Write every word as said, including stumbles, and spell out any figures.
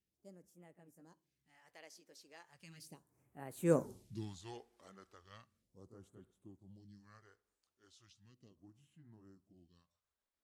天の父なる神様、新しい年が明けました。主よ、どうぞあなたが私たちと共におられ、そしてまたご自身の栄光が